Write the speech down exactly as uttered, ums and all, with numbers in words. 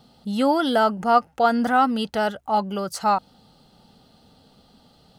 यो लगभग पन्ध्र मिटर अग्लो छ।